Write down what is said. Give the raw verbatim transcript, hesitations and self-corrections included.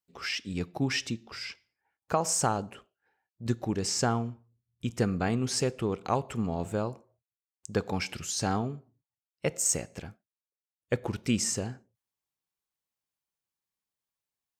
e acústicos, calçado, decoração e também no setor automóvel, da construção, etcétera. A cortiça,